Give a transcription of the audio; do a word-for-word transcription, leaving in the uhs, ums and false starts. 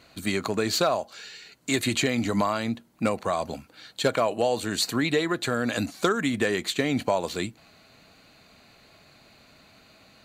vehicle they sell. If you change your mind, no problem. Check out Walzer's three-day return and thirty-day exchange policy.